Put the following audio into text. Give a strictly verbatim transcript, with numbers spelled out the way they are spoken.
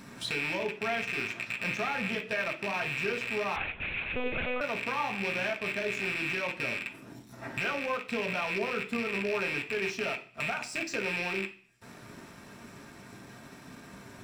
and low pressures and try to get that applied just right. There's a problem with the application of the gel coat. They'll work till about one or two in the morning and finish up. About six in the morning,